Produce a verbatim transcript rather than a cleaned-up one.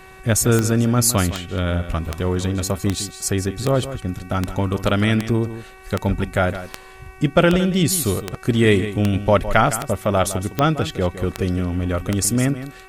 essas animações. Uh, pronto, até hoje ainda só fiz seis episódios, porque entretanto com o doutoramento fica complicado. E para além disso, criei um podcast para falar sobre plantas, que é o que eu tenho melhor conhecimento,